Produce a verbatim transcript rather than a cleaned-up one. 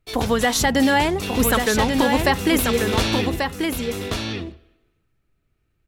Pour vos achats de Noël, ou simplement pour vous faire plaisir. Pour vous faire plaisir.